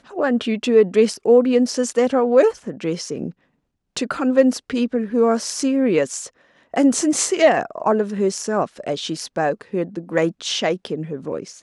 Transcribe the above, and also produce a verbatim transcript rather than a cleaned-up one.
I want you to address audiences that are worth addressing, to convince people who are serious and sincere. Olive herself, as she spoke, heard the great shake in her voice.